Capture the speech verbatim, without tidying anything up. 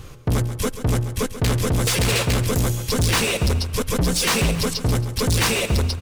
Put your hand, put your hand, put your hand, put your hand, put your hand.